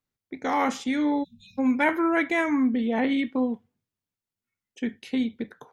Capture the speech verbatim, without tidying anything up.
because you will never again be able to keep it quiet.